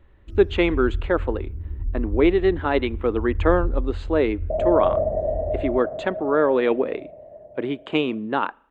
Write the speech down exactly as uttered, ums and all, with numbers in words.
the chambers carefully and waited in hiding for the return of the slave Turan, if he were temporarily away, but he came not.